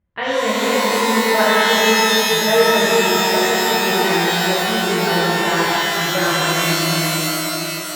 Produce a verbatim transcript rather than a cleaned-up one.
ꯑꯩꯅ ꯍꯦꯛ ꯎꯅꯤꯡꯕ ꯑꯁꯤ ꯙꯔꯃꯒꯤ ꯆꯠꯅꯕꯤꯒꯤ ꯂꯝꯕꯤꯒꯤ ꯃꯔꯝꯗ ꯌꯥꯝꯅ ꯅꯨꯡꯉꯥꯏ꯫